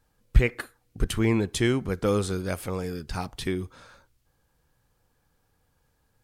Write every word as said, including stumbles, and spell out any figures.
pick between the two, but those are definitely the top two.